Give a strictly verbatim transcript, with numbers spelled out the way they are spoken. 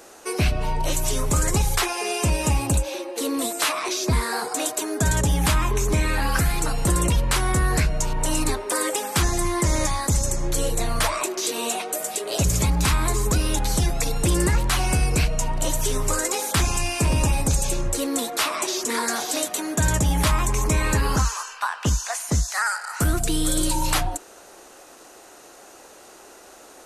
If you wanna spend, give me cash now. Making Barbie racks now. I'm a Barbie girl in a Barbie world. Getting ratchet, it's fantastic. You could be my Ken. If you wanna spend, give me cash now. Making Barbie racks now. Barbie bust it down. Rubies.